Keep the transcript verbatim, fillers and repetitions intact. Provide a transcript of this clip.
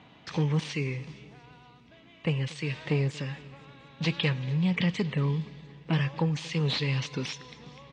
com você. Tenha certeza de que a minha gratidão para com os seus gestos